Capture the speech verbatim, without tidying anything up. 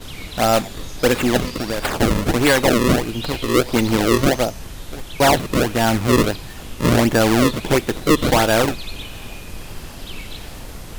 Uh, but if you want to see that, well, here I got a walk. You can take a look in here. We have a flat floor down here, and uh, we need to take the slip slot out.